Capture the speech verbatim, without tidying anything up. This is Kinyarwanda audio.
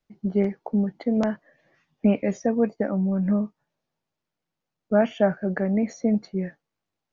Jye ku mutima nti ese burya umuntu bashakaga ni cyntia